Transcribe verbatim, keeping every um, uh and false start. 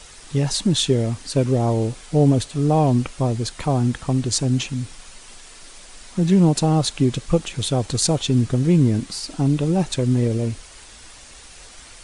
"Yes, monsieur," said Raoul, almost alarmed by this kind condescension. "I do not ask you to put yourself to such inconvenience, and a letter merely."